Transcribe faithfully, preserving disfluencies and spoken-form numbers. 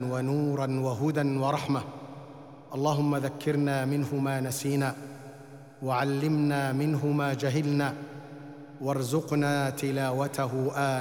ونورا وهدى ورحمة. اللهم ذكرنا منه ما نسينا، وعلمنا منه ما جهلنا، وارزقنا تلاوته آمين.